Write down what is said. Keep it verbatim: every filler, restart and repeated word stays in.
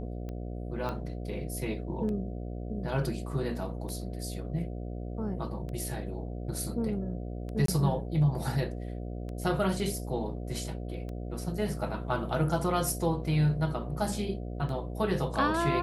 恨んでて政府を、うん、である時クーデターを起こすんですよね、はい、あのミサイルを盗んで、うん、でその今もねサンフランシスコでしたっけ、ロサンゼルスかな、あのアルカトラズ島っていうなんか昔あの捕虜とかを収益